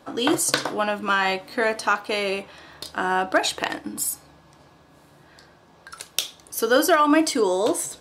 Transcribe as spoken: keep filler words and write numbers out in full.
At least one of my Kuretake uh, brush pens. So those are all my tools.